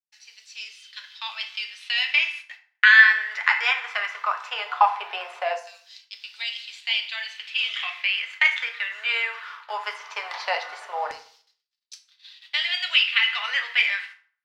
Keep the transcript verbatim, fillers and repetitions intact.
Activities kind of partway through the service, and at the end of the service we've got tea and coffee being served. So it'd be great if you stay and join us for tea and coffee, especially if you're new or visiting the church this morning. Earlier in the week I got a little bit of